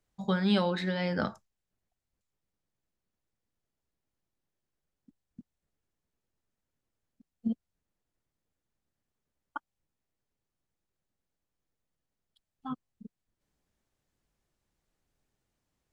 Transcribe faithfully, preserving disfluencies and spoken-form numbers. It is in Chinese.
魂游之类的。